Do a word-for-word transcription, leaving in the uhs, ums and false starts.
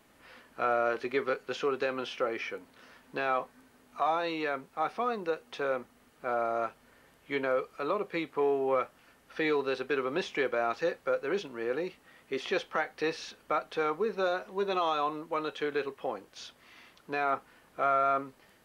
uh, to give it the sort of demonstration. Now, I um, I find that um, uh, you know, a lot of people uh, feel there's a bit of a mystery about it, but there isn't really. It's just practice, but uh, with a with an eye on one or two little points. Now, um,